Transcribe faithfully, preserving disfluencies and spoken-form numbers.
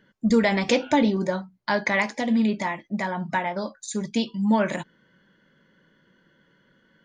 Durant aquest període, el caràcter militar de l'emperador sortí molt reforçat.